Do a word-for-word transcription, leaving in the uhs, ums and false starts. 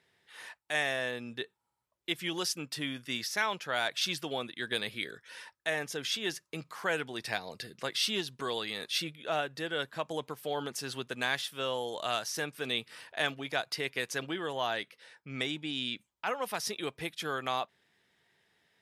And if you listen to the soundtrack, she's the one that you're going to hear. And so she is incredibly talented. Like, she is brilliant. She uh, did a couple of performances with the Nashville uh, Symphony, and we got tickets, and we were like, maybe, I don't know if I sent you a picture or not.